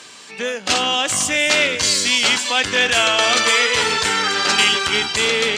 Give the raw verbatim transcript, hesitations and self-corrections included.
हासे सी पदरावे नील